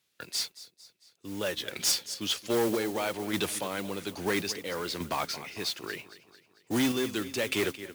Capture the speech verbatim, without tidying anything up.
Legends, whose four-way rivalry defined one of the greatest eras in boxing history. Relive their decade of